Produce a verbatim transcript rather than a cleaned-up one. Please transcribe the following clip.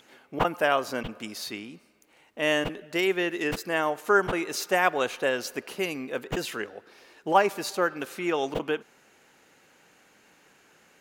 one thousand B C, and David is now firmly established as the king of Israel. Life is starting to feel a little bit